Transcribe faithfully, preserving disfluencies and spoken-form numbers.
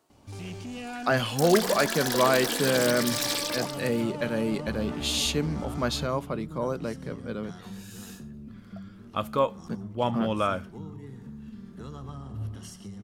I hope I can ride um, at a at a at a shim of myself. How do you call it? Like uh, at a, I've got one more low.